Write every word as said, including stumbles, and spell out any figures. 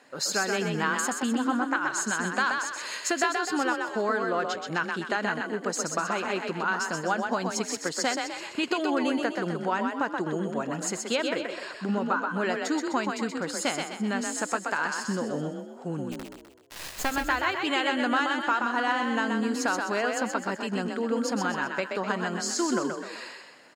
Australia ay nasa pinakamataas na antas. Sa datos mula CoreLogic, nakita ng upa sa bahay ay tumaas ng one point six percent nitong huling tatlong buwan patungong buwan ng Setyembre, bumaba mula two point two percent na sa pagtaas noong Hunyo. Samantala, ipinalam naman ang pamahalaan ng New South Wales ang paghatid ng tulong sa mga naapektuhan ng sunog